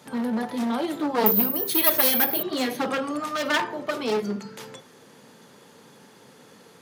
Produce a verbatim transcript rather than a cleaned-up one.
Ela vai bater em nós duas, viu? Mentira, só ia bater em mim, só pra não levar a culpa mesmo.